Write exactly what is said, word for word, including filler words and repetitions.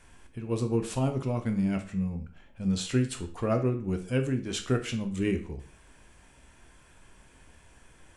It was about five o'clock in the afternoon, and the streets were crowded with every description of vehicle.